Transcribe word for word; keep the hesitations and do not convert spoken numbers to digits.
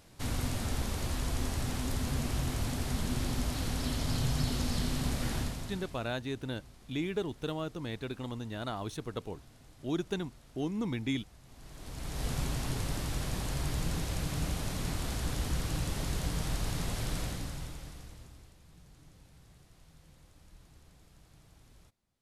ിന്റെ പരാജയത്തിന് ലീഡർ ഉത്തരവാദിത്വം ഏറ്റെടുക്കണമെന്ന് ഞാൻ ആവശ്യപ്പെട്ടപ്പോൾ ഒരുത്തനും ഒന്നും മിണ്ടിയില്ല.